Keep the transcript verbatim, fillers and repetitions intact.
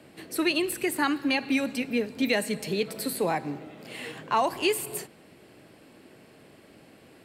sowie insgesamt mehr Biodiversität zu sorgen. Auch ist